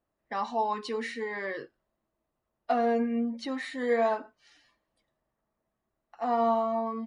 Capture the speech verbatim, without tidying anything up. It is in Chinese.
然后就是，嗯，就是，嗯，